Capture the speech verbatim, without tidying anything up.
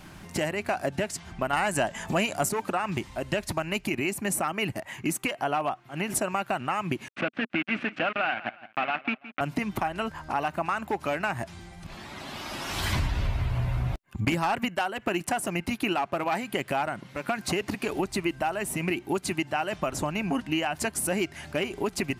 चेहरे का अध्यक्ष बनाया जाए। वहीं अशोक राम भी अध्यक्ष बनने की रेस में शामिल है। इसके अलावा अनिल शर्मा का नाम भी सबसे तेजी से चल रहा है। हालांकि अंतिम फाइनल आलाकमान को करना है। बिहार विद्यालय परीक्षा समिति की लापरवाही के कारण प्रखंड क्षेत्र के उच्च विद्यालय सिमरी, उच्च विद्यालय परसौनी, मुरलियाचक सहित कई उच्च